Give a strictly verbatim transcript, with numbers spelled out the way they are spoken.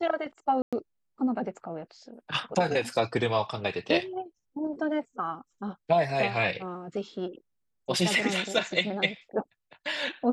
ちらで使う、カナダで使うやつってあ、ことカナダでですか？使う車を考えてえて。ー、本当ですか？あ、はいはじゃいはい。あ、ぜひ、教えてくだインスタグラムでおさい。すすめなんですけど、教